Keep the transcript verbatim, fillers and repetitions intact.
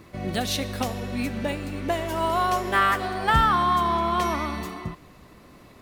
Does she call you baby all night long?